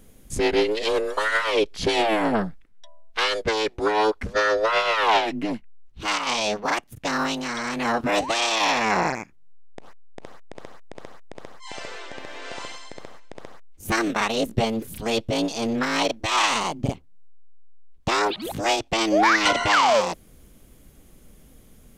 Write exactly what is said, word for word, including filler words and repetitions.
sitting in my chair, and they broke the leg. Hey, what's going on over there? Somebody's been sleeping in my bed. Don't sleep in my bed.